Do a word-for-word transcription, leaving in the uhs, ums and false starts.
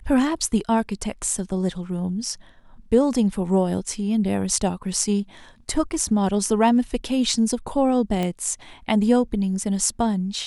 Perhaps the architects of the little rooms, building for royalty and aristocracy, took as models the ramifications of coral beds and the openings in a sponge.